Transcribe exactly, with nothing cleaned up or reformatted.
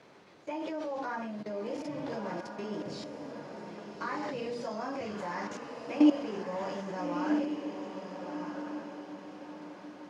Thank you for coming to listen to my speech. I feel strongly that many people in the world